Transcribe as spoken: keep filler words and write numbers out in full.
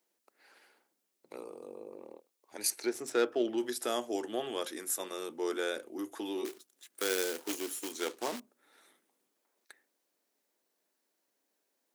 Eee, hani, stresin sebep olduğu bir tane hormon var insanı, böyle, uykulu ve huzursuz yapan.